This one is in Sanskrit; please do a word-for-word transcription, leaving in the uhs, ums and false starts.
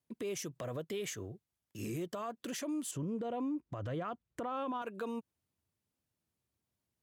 समीपेषु पर्वतेषु एतादृशं सुन्दरं पदयात्रामार्गं